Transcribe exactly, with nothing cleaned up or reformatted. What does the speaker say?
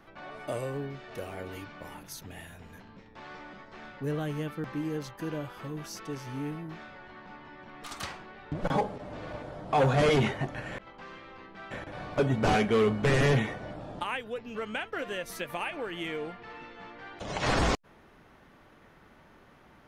Oh, Darley Boxman, will I ever be as good a host as you? Oh, oh hey, I'm just about to go to bed. I wouldn't remember this if I were you.